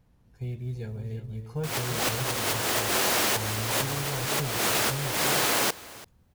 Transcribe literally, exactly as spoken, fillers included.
可以理解为以科学为核心的我们基督教信仰的真理。